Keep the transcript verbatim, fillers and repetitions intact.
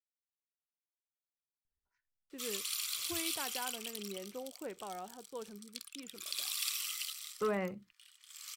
就是推大家的那个年终汇报，然后他做成 P P T 什么的。对，